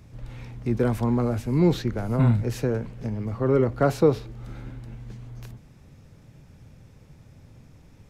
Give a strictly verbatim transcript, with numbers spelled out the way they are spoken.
y transformarlas en música, ¿no? Mm. Ese, en el mejor de los casos,